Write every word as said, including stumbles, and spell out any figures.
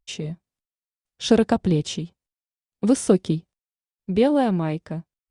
Широкоплечий. Высокий. Белая майка.